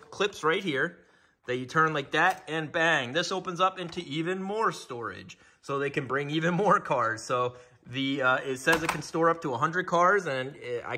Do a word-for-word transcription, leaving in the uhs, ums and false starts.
clips right here that you turn like that, and bang, this opens up into even more storage. So they can bring even more cars. So the uh, it says it can store up to one hundred cars, and it, I